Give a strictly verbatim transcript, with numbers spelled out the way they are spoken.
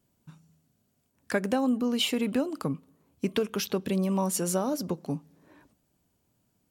Когда он был еще ребенком и только что принимался за азбуку,